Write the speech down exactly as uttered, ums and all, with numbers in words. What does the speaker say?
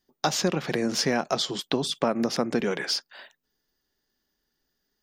Hace referencia a sus dos bandas anteriores.